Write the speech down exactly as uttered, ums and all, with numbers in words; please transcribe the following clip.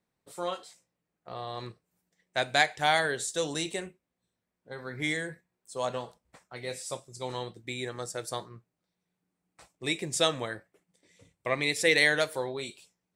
front. Um, that back tire is still leaking over here, so I don't, I guess something's going on with the bead. I must have something leaking somewhere. But I mean, it stayed aired up for a week.